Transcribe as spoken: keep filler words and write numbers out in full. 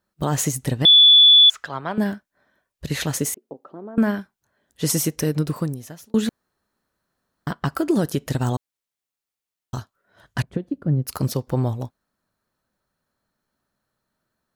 Bola si zdrvená, sklamaná, prišla si si oklamaná, že si si to jednoducho nezaslúžila? A ako dlho ti trvalo? A čo ti konec koncov pomohlo?